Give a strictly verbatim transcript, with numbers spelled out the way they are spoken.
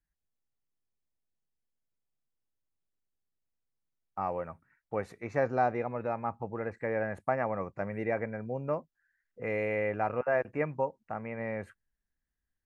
Ah, bueno, pues esa es la, digamos, de las más populares que hay ahora en España. Bueno, también diría que en el mundo. Eh, la Rueda del Tiempo también es